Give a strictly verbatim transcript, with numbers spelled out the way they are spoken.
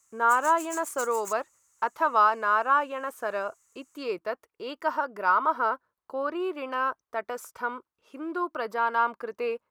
नारायणसरोवर् अथवा नारायणसर इत्येतत् एकः ग्रामः कोरीरिण तटस्थं हिन्दू प्रजानां कृते